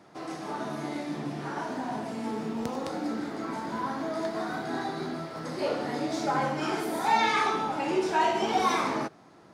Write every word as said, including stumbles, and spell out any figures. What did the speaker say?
Okay, can you try this? Can you try this?